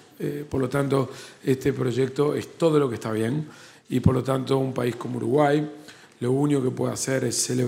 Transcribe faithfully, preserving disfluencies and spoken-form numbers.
Eh, por lo tanto, este proyecto es todo lo que está bien y por lo tanto un país como Uruguay lo único que puede hacer es celebrar